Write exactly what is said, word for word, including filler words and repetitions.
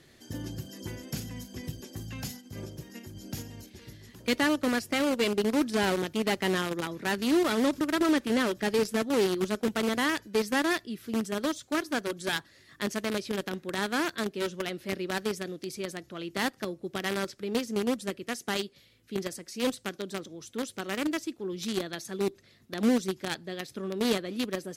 Què tal, com esteu? Benvinguts al Matí de Canal Blau Ràdio, el nou programa matinal que des d'avui us acompanyarà des d'ara i fins a dos quarts de dotze. Encetem així una temporada en què us volem fer arribar des de notícies d'actualitat que ocuparan els primers minuts d'aquest espai fins a seccions per tots els gustos. Parlarem de psicologia, de salut, de música, de gastronomia, de llibres, de